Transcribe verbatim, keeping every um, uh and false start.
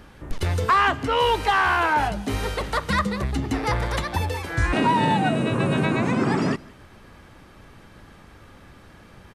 ¡Azúcar!